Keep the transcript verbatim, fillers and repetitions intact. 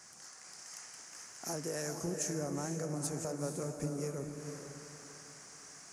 Alde Ayacucho, Huamanga, Monseñor Salvador Pinheiro.